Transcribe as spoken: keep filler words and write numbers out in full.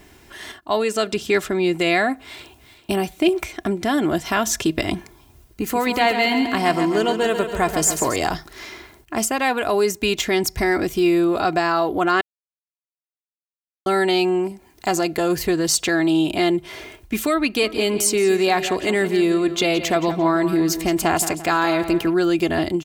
Always love to hear from you there. And I think I'm done with housekeeping. Before, Before we dive in, in, I have a little bit of a preface for you. I said I would always be transparent with you about what I'm learning as I go through this journey. And before we get into the actual interview with Jay Trebelhorn, who's a fantastic guy, I think you're really going to enjoy